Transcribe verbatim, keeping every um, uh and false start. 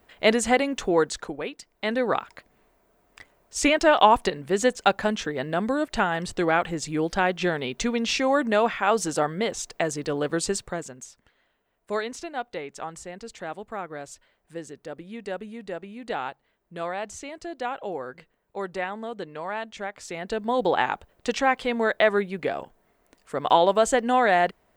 and is heading towards Kuwait and Iraq. Santa often visits a country a number of times throughout his Yuletide journey to ensure no houses are missed as he delivers his presents. For instant updates on Santa's travel progress, visit w w w dot norad santa dot org or download the NORAD Track Santa mobile app to track him wherever you go. From all of us at NORAD,